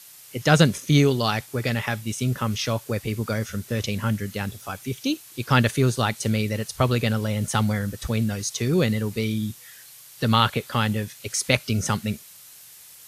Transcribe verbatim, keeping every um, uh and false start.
it doesn't feel like we're going to have this income shock where people go from thirteen hundred down to five fifty. It kind of feels like to me that it's probably going to land somewhere in between those two, and it'll be the market kind of expecting something